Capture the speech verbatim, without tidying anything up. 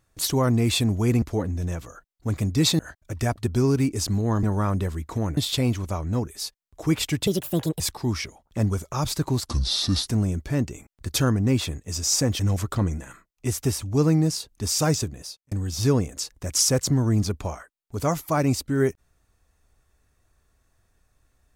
It's to our nation waiting important than ever. When condition, adaptability is more around every corner. Change without notice. Quick strategic thinking is crucial. And with obstacles consistently impending, determination is essential in overcoming them. It's this willingness, decisiveness, and resilience that sets Marines apart. With our fighting spirit,